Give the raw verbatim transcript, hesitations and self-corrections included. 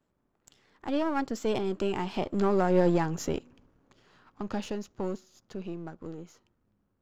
I didn't want to say anything. I had no lawyer, Yang said, on questions posed to him by police.